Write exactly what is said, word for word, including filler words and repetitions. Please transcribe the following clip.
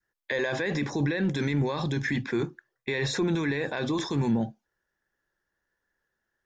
Elle avait des problèmes de mémoire depuis peu, et elle somnolait à d'autres moments.